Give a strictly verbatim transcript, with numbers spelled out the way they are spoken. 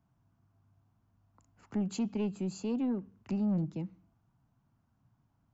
включи третью серию клиники